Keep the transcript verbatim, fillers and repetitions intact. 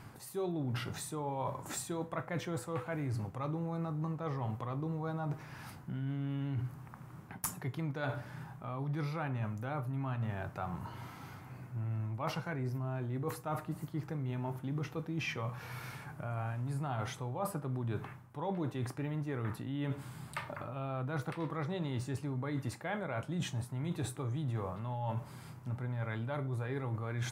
все лучше, все, все прокачивая свою харизму, продумывая над монтажом, продумывая над м- каким-то э, удержанием, да, внимания, там, м- ваша харизма, либо вставки каких-то мемов, либо что-то еще. Э, не знаю, что у вас это будет. Пробуйте, экспериментируйте. И э, даже такое упражнение есть, если вы боитесь камеры, отлично, снимите сто видео. Но, например, Эльдар Гузаиров говорит, что